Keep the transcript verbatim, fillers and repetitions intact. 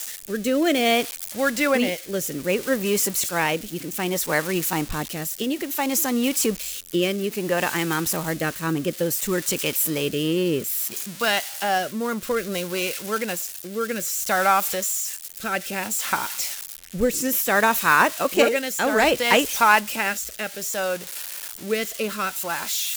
We're doing it. We're doing we, it. Listen, rate, review, subscribe. You can find us wherever you find podcasts. And you can find us on YouTube. And you can go to i mom so hard dot com and get those tour tickets, ladies. But uh, more importantly, we, we're going to we're gonna start off this podcast hot. We're going to start off hot? Okay. We're going to start right. this I... podcast episode with a hot flash.